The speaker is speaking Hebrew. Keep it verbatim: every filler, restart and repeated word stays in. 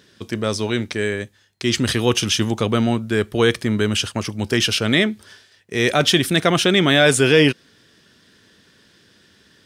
אותי באזורים כ... כאיש מחירות של שיווק הרבה מאוד פרויקטים במשך משהו כמו תשע שנים, עד שלפני כמה שנים היה איזה ריי